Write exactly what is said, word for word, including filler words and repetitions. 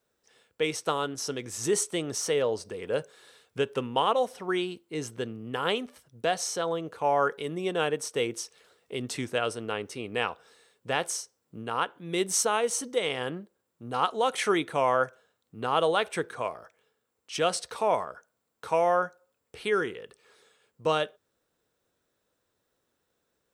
based on some existing sales data, that the Model three is the ninth best-selling car in the United States in two thousand nineteen. Now, that's not mid-size sedan, not luxury car, not electric car, just car, car, period. But